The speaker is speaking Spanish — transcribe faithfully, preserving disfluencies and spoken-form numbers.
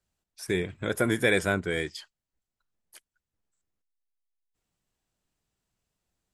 Sí, es bastante interesante, de hecho.